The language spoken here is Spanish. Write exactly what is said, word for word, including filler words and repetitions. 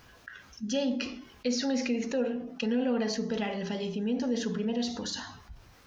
Jake es un escritor que no logra superar el fallecimiento de su primera esposa.